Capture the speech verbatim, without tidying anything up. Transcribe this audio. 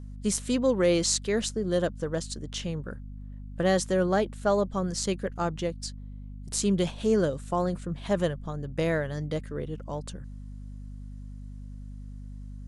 These feeble rays scarcely lit up the rest of the chamber, but as their light fell upon the sacred objects, it seemed a halo falling from heaven upon the bare and undecorated altar.